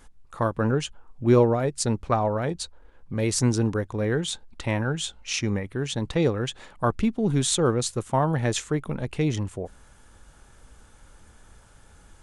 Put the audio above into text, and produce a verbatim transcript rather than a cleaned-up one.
carpenters, wheelwrights and plowwrights, masons and bricklayers, tanners, shoemakers, and tailors are people whose service the farmer has frequent occasion for.